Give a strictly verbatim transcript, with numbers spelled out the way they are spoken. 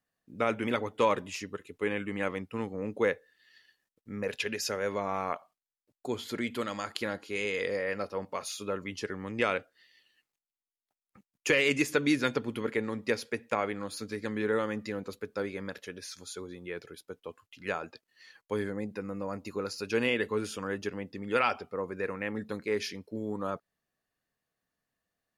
dal duemilaquattordici, perché poi nel duemilaventuno comunque Mercedes aveva costruito una macchina che è andata a un passo dal vincere il mondiale. Cioè è destabilizzante appunto perché non ti aspettavi, nonostante il cambio di regolamenti, non ti aspettavi che Mercedes fosse così indietro rispetto a tutti gli altri. Poi ovviamente andando avanti con la stagione le cose sono leggermente migliorate, però vedere un Hamilton che esce in Q uno